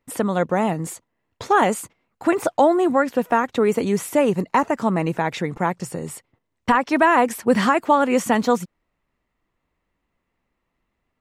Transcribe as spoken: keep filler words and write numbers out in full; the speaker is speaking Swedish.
similar brands. Plus, Quince only works with factories that use safe and ethical manufacturing practices. Pack your bags with high-quality essentials.